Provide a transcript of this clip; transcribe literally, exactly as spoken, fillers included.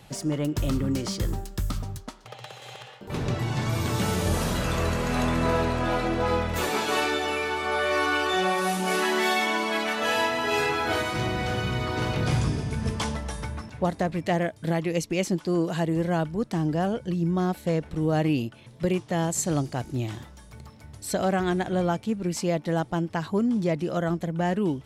Miring Indonesia. Warta berita Radio S B S untuk hari Rabu tanggal lima Februari. Berita selengkapnya. Seorang anak lelaki berusia delapan tahun menjadi orang terbaru